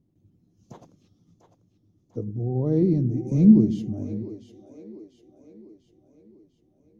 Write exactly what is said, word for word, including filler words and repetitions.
The boy and the Englishman.